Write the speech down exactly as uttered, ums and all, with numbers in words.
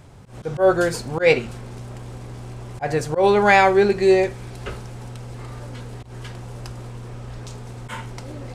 the burger's ready. I just roll around really good.